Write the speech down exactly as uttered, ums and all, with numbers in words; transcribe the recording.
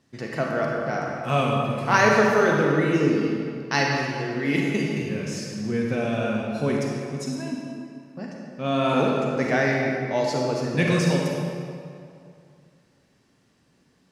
to cover up her power. Oh, okay. I prefer the really. I mean the really. Yes, with uh, Hoyt. What's his name? What? Uh, Holt? The guy who also was in Nicholas Hoult.